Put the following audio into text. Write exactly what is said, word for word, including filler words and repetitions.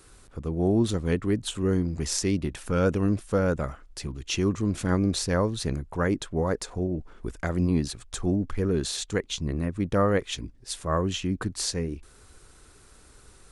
for the walls of Edred's room receded further and further, till the children found themselves in a great white hall with avenues of tall pillars stretching in every direction as far as you could see.